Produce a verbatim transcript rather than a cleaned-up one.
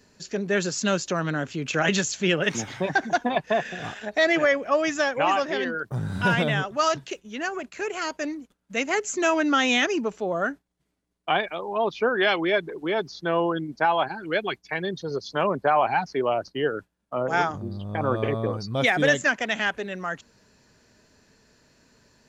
There's a snowstorm in our future. I just feel it. Anyway, always, uh, always love having. I know. Well, it, you know, it could happen. They've had snow in Miami before. I well, sure, yeah. We had we had snow in Tallahassee. We had like ten inches of snow in Tallahassee last year. Uh, wow, it was kind of ridiculous. Uh, it yeah, but like... it's not going to happen in March.